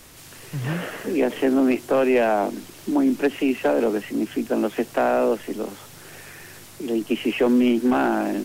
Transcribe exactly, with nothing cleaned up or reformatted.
Uh-huh. Y haciendo una historia muy imprecisa de lo que significan los estados y los y la Inquisición misma en,